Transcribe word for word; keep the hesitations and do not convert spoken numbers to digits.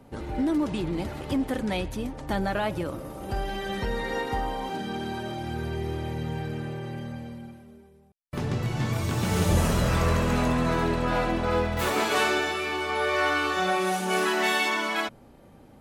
На мобільних, інтернеті та на радіо.